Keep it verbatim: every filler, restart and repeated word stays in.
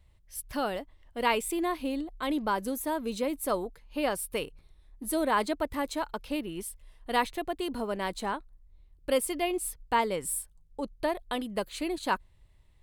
स्थळ रायसिना हिल आणि बाजूचा विजय चौक हे असते, जो राजपथाच्या अखेरीस राष्ट्रपती भवनाच्या प्रेसिडेंट्स पॅलेस उत्तर आणि दक्षिण शाखेच्या